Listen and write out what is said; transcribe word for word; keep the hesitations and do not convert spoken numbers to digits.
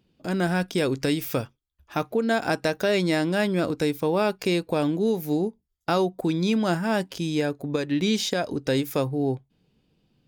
ana haki ya utaifa. Hakuna atakayenyang'anywa utaifa wake kwa nguvu au kunyimwa haki ya kubadilisha utaifa huo.